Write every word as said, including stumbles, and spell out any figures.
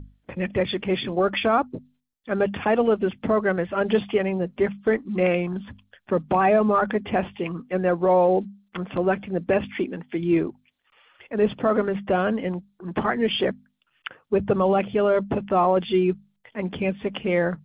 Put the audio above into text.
Connect Education Workshop. And the title of this program is Understanding the Different Names for Biomarker Testing and Their Role in Selecting the Best Treatment for You. And this program is done in, in partnership with the Molecular Pathology and Cancer Care